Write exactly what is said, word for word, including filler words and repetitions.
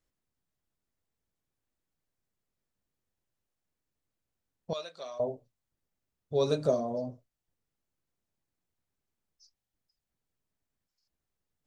Pô, legal. Pô, legal.